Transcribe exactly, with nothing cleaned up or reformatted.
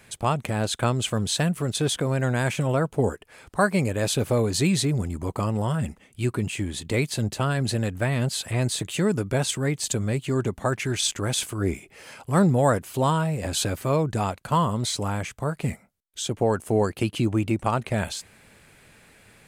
This podcast comes from San Francisco International Airport. Parking at S F O is easy when you book online. You can choose dates and times in advance and secure the best rates to make your departure stress-free. Learn more at flysfo.com slash parking. Support for K Q E D Podcast.